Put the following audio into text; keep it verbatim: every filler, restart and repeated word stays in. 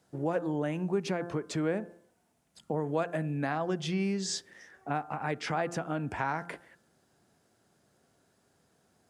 what language I put to it or what analogies uh, I try to unpack,